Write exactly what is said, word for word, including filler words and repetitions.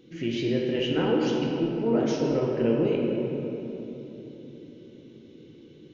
Edifici de tres naus i cúpula sobre el creuer.